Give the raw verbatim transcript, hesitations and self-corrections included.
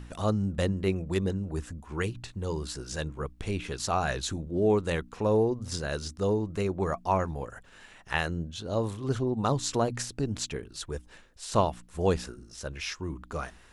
unbending women with great noses and rapacious eyes who wore their clothes as though they were armor, and of little mouse-like spinsters with soft voices and a shrewd glance.